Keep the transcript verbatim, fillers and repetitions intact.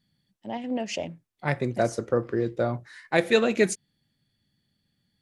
And I have no shame. I think that's appropriate, though. I feel like it's